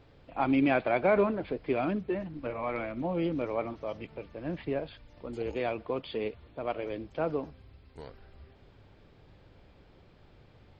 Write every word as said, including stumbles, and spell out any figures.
A mí me atracaron, efectivamente, me robaron el móvil, me robaron todas mis pertenencias. Cuando llegué al coche estaba reventado. Bueno.